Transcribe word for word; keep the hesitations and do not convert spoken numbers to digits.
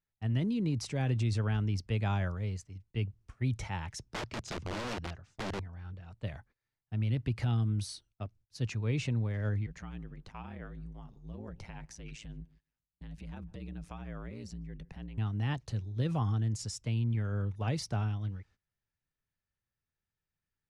And then you need strategies around these big I R As, these big pre-tax buckets of oil that are floating around out there. I mean, it becomes a situation where you're trying to retire, you want lower taxation, and if you have big enough I R As and you're depending on that to live on and sustain your lifestyle and re-